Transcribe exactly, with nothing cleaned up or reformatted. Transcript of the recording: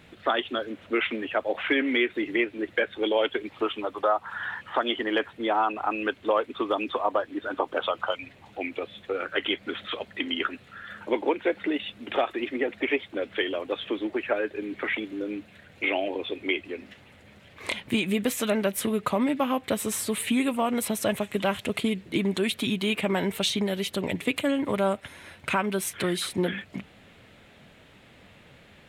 Zeichner inzwischen. Ich habe auch filmmäßig wesentlich bessere Leute inzwischen. Also da fange ich in den letzten Jahren an, mit Leuten zusammenzuarbeiten, die es einfach besser können, um das äh, Ergebnis zu optimieren. Aber grundsätzlich betrachte ich mich als Geschichtenerzähler und das versuche ich halt in verschiedenen Genres und Medien. Wie, wie bist du dann dazu gekommen überhaupt, dass es so viel geworden ist? Hast du einfach gedacht, okay, eben durch die Idee kann man in verschiedene Richtungen entwickeln oder kam das durch eine...